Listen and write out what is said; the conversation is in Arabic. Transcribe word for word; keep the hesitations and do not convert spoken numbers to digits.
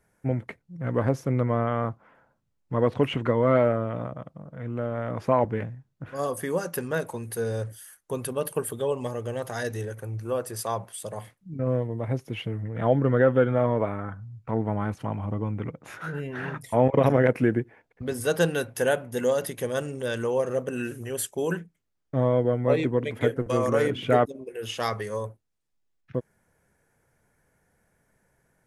ممكن يعني بحس ان ما ما بدخلش في جواها الا صعب يعني. اه، في وقت ما كنت كنت بدخل في جو المهرجانات عادي، لكن دلوقتي صعب بصراحة. لا ما بحسش يعني، عمري ما جاب بالي ان انا ابقى طالبه معايا اسمع مهرجان دلوقتي. مم. عمرها ما جات لي دي. بالذات ان التراب دلوقتي كمان، اللي هو الراب النيو سكول، اه بقى مودي قريب برضه من في ج- حته بقى قريب الشعب. جدا من الشعبي. اه.